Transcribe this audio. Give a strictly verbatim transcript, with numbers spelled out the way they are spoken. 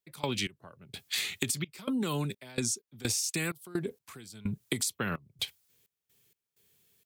psychology department. It's become known as the Stanford Prison Experiment.